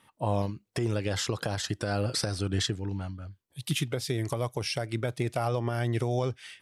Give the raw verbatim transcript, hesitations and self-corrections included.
a tényleges lakáshitel szerződési volumenben. Egy kicsit beszéljünk a lakossági betétállományról.